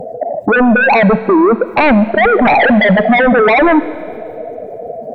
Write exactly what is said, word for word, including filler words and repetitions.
when they are deceived and sent out by the kind allowance